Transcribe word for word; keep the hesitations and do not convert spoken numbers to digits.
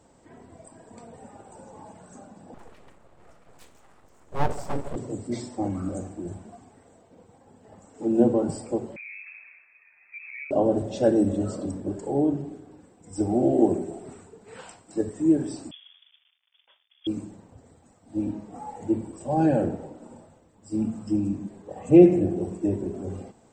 That secret of this time right here will never stop. Our challenges with all the war, the fears, the, the, the fire, the, the hatred of David.